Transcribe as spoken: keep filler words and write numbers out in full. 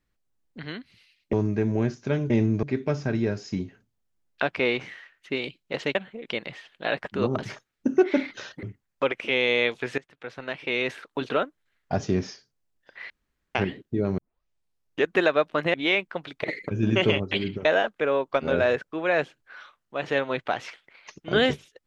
Ujú. donde muestran en qué pasaría si, Ok, sí, ya sé quién es. La verdad es que estuvo ¿no? fácil. Porque, pues, este personaje es Ultron. Así es, Ah, efectivamente. yo te la voy a poner bien complicada, Facilito, facilito. pero A cuando la ver, descubras va a ser muy fácil. No ok. es